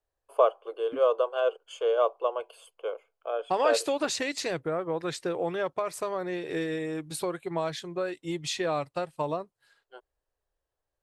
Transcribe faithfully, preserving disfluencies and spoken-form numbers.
farklı geliyor. Adam her şeye atlamak istiyor. Her, Ama her... işte o da şey için yapıyor abi. O da işte onu yaparsam hani e, bir sonraki maaşımda iyi bir şey artar falan.